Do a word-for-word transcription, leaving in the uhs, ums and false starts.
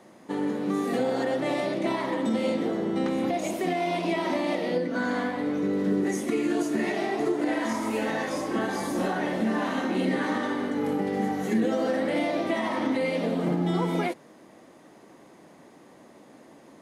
Flor del Carmelo, estrella del mar, vestidos de tu gracia, más suave caminar. Flor del Carmelo.